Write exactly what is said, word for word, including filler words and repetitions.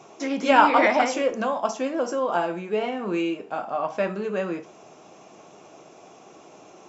yeah Aus~ Australia no Australia also uh we went with uh our family went with